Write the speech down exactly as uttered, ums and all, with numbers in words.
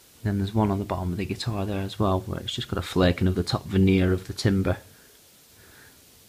Then there's one on the bottom of the guitar there as well, where it's just got a flaking of the top veneer of the timber.